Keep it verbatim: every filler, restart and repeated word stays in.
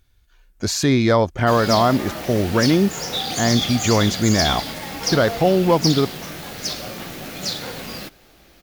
The C E O of Paradigm is Paul Rennie, and he joins me now. G'day, Paul. Welcome to the